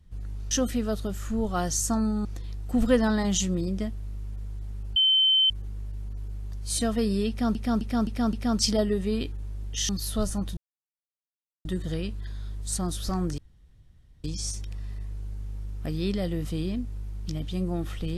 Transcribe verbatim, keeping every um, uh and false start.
Chauffez votre four à cent, couvrez d'un linge humide. Surveillez quand, quand, quand, quand, quand il a levé soixante degrés, cent soixante-dix. Voyez, il a levé, il a bien gonflé.